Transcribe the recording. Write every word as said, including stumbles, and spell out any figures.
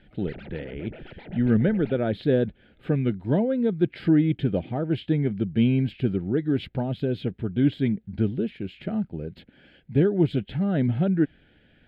split day, you remember that I said, from the growing of the tree to the harvesting of the beans to the rigorous process of producing delicious chocolates, there was a time hundreds